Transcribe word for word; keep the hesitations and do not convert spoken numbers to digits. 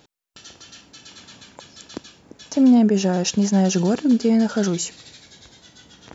ты меня обижаешь не знаешь город где я нахожусь